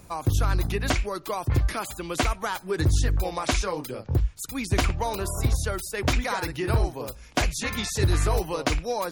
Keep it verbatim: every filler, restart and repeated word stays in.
Off trying to get his work off the customers. I rap with a chip on my shoulder. Squeezing Corona, C-shirts say we gotta get over. That jiggy shit is over. The war